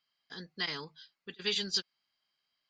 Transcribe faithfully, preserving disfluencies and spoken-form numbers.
and Nail were divisions of